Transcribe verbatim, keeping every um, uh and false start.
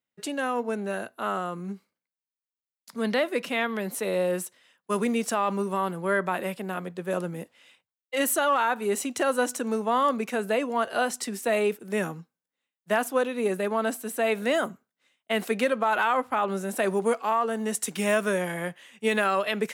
You know, when the um, when David Cameron says, well, we need to all move on and worry about economic development, it's so obvious. He tells us to move on because they want us to save them. That's what it is. They want us to save them and forget about our problems and say, well, we're all in this together, you know, and because